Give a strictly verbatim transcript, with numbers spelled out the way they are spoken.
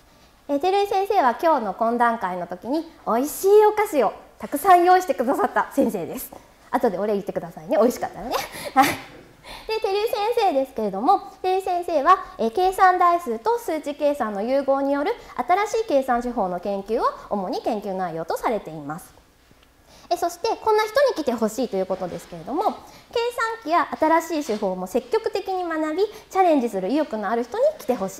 えー、照井先生は今日の懇談会の時に美味しいお菓子をたくさん用意してくださった先生です。後でお礼言ってくださいね。美味しかったらね。はい。で照井先生ですけれども、照井先生は、えー、計算代数と数値計算の融合による新しい計算手法の研究を主に研究内容とされています。えそしてこんな人に来てほしいということですけれども、計算機や新しい手法も積極的に学びチャレンジする意欲のある人に来てほし